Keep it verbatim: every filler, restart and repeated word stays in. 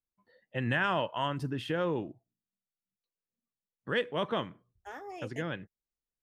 And now on to the show. Britt, welcome. Hi. How's it going?